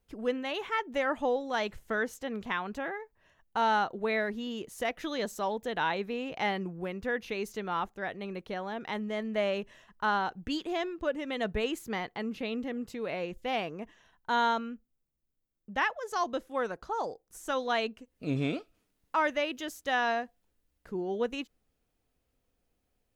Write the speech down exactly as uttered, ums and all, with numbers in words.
when they had their whole, like, first encounter, uh, where he sexually assaulted Ivy and Winter chased him off, threatening to kill him, and then they uh, beat him, put him in a basement, and chained him to a thing, um, that was all before the cult. So, like, mm-hmm. are they just uh, cool with each